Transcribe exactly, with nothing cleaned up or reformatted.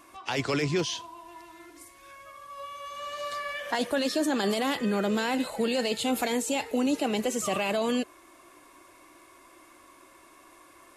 ¿Hay colegios? Hay colegios de manera normal, Julio. De hecho, en Francia únicamente se cerraron